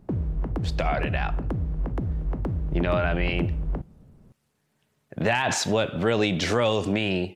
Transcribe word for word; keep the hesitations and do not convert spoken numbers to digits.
started out. You know what I mean? That's what really drove me